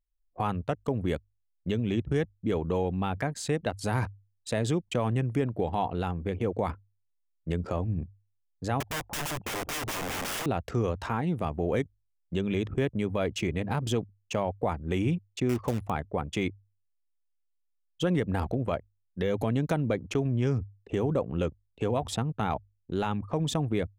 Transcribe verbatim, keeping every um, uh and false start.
Hoàn tất công việc, những lý thuyết biểu đồ mà các sếp đặt ra sẽ giúp cho nhân viên của họ làm việc hiệu quả. Nhưng không, giáo là thừa thãi và vô ích. Những lý thuyết như vậy chỉ nên áp dụng cho quản lý chứ không phải quản trị. Doanh nghiệp nào cũng vậy, đều có những căn bệnh chung như thiếu động lực, thiếu óc sáng tạo, làm không xong việc